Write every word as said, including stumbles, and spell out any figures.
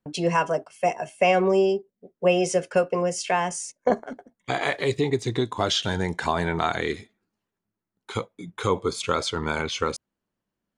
Do you have like fa- family ways of coping with stress? I, I think it's a good question. I think Colleen and I co- cope with stress or manage stress